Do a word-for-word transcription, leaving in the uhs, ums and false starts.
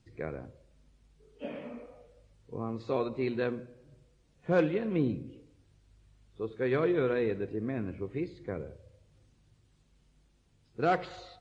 fiskare. Och han sade till dem: följen mig, så ska jag göra eder till människofiskare. Strax